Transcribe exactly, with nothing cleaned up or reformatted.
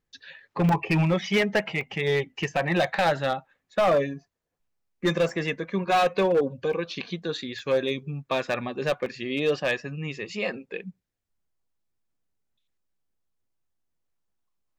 como que uno sienta que, que, que están en la casa, ¿sabes? Mientras que siento que un gato o un perro chiquito sí suelen pasar más desapercibidos, a veces ni se sienten.